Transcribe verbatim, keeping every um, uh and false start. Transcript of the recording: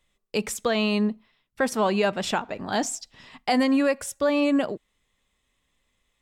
explain, first of all, you have a shopping list, and then you explain